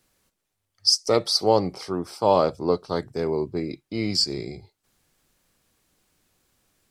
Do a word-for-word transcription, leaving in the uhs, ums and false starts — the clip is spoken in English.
Steps one through five look like they will be easy.